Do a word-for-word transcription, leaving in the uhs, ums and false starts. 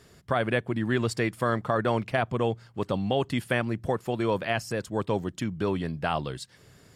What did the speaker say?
Private equity real estate firm Cardone Capital with a multifamily portfolio of assets worth over two billion dollars.